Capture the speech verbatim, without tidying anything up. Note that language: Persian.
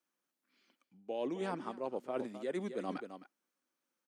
بالوی هم همراه با فرد دیگری بود به نام